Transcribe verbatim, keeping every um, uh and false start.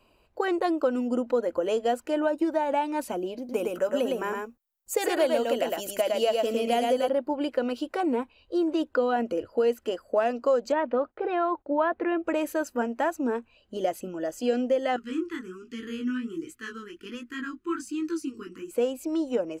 Cuentan con un grupo de colegas que lo ayudarán a salir del, del problema. problema. Se reveló que la Fiscalía General de la República Mexicana indicó ante el juez que Juan Collado creó cuatro empresas fantasma y la simulación de la venta de un terreno en el estado de Querétaro por ciento cincuenta y seis millones